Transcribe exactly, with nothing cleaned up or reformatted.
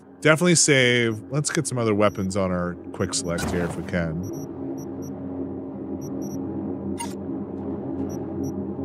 Definitely save. Let's get some other weapons on our quick select here if we can.